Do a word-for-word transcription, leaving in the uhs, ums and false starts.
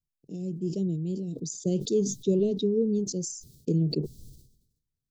Ay, dígame, Mela, ¿sabe que yo la ayudo mientras en lo que